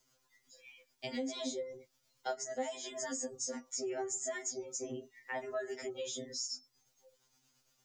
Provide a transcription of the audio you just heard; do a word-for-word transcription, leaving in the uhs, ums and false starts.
In addition, observations are subject to uncertainty and weather conditions.